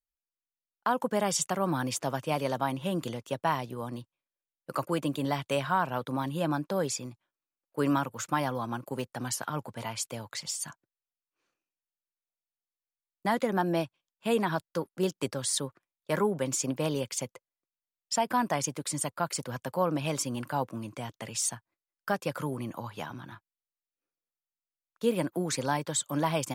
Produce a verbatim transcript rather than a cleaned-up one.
Alkuperäisestä romaanista ovat jäljellä vain henkilöt ja pääjuoni, joka kuitenkin lähtee haarautumaan hieman toisin kuin Markus Majaluoman kuvittamassa alkuperäisteoksessa. Näytelmämme Heinähattu, Vilttitossu ja Rubensin veljekset sai kantaesityksensä kaksituhattakolme Helsingin kaupunginteatterissa Katja Kruunin ohjaamana. Kirjan uusi laitos on läheisen